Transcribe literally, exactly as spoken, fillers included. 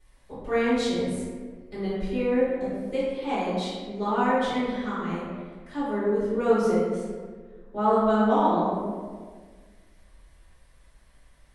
branches, and appeared a thick hedge, large and high, covered with roses, while above all